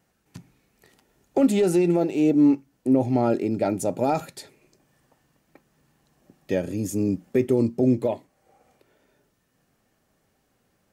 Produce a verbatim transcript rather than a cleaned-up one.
Und hier sehen wir ihn eben nochmal in ganzer Pracht. Der riesen Betonbunker.